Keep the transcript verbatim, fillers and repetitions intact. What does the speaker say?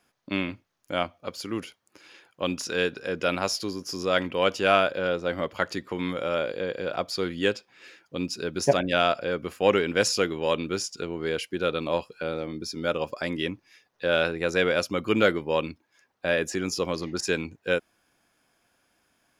Mhm. Ja, absolut. Und, äh, äh, dann hast du sozusagen dort ja, äh, sage ich mal, Praktikum, äh, äh, äh, absolviert und, äh, bist Ja. dann ja, äh, bevor du Investor geworden bist, äh, wo wir ja später dann auch, äh, 'n bisschen mehr drauf eingehen, äh, ja selber erst mal Gründer geworden. Äh, erzähl uns doch mal so 'n bisschen, äh